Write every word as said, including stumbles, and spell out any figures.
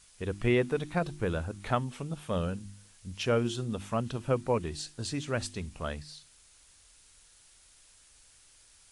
It appeared that a caterpillar had come from the fern and chosen the front of her bodice as his resting place.